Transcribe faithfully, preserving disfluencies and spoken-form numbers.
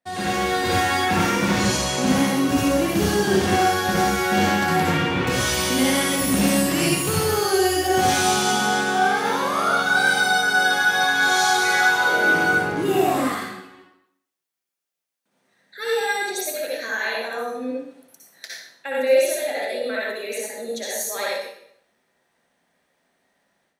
I'm very sorry that my videos have been just like